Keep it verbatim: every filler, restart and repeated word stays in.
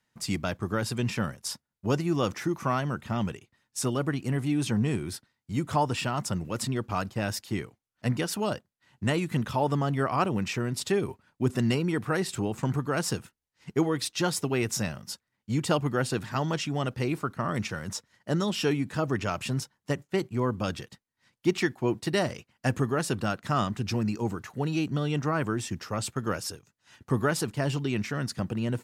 To you by Progressive Insurance. Whether you love true crime or comedy, celebrity interviews or news, you call the shots on what's in your podcast queue. And guess what? Now you can call them on your auto insurance too with the Name Your Price tool from Progressive. It works just the way it sounds. You tell Progressive how much you want to pay for car insurance, and they'll show you coverage options that fit your budget. Get your quote today at Progressive dot com to join the over twenty-eight million drivers who trust Progressive. Progressive Casualty Insurance Company and